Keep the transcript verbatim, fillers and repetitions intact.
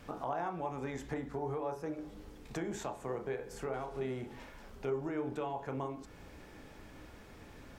I am one of these people who I think do suffer a bit throughout the, the real darker months.